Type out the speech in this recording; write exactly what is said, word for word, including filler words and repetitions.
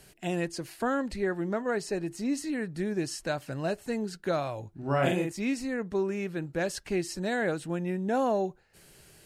And it's affirmed here. Remember I said it's easier to do this stuff and let things go. Right. And it's easier to believe in best case scenarios when you know